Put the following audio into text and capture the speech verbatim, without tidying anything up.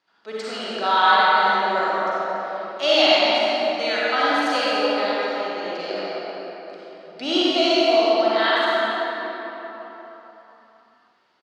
between God and the world, and they're unstable in everything they do. Be faithful when asking.